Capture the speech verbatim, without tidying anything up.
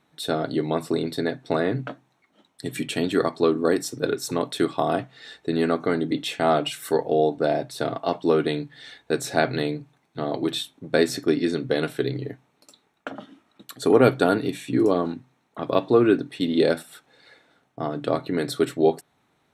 uh, your monthly internet plan, if you change your upload rate so that it's not too high, then you're not going to be charged for all that uh, uploading that's happening, uh, which basically isn't benefiting you. So what I've done, if you um, I've uploaded the P D F uh, documents which walk